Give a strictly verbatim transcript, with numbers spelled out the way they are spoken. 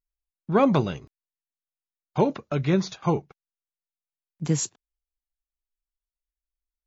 Rumbling. Hope against hope. Disp